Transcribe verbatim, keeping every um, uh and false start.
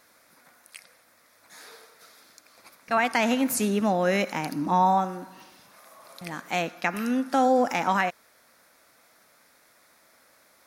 各位弟兄姊妹，誒午安。係啦，誒咁都誒，我係